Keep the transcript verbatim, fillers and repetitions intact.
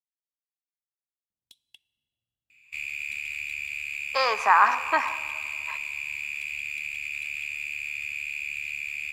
Esa.